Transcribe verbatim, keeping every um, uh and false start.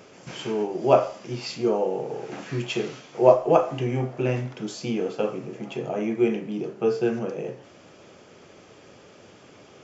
so what is your future what what do you plan to see yourself in the future are you going to be the person where